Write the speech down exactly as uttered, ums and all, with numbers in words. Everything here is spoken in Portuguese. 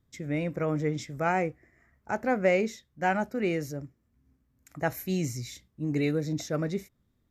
gente vem, para onde a gente vai, através da natureza, da physis. Em grego a gente chama de